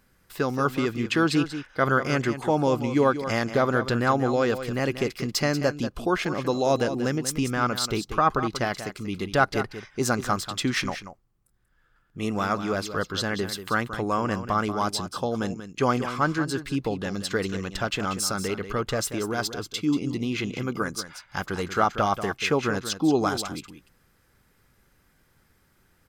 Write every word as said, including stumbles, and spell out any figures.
Phil Murphy of New Jersey, Governor Andrew Cuomo of New York, and Governor Donnell Malloy of Connecticut contend that the portion of the law that limits the amount of state property tax that can be deducted is unconstitutional. Meanwhile, U S Representatives Frank Pallone and Bonnie Watson-Coleman joined hundreds of people demonstrating in Metuchen on Sunday to protest the arrest of two Indonesian immigrants after they dropped off their children at school last week.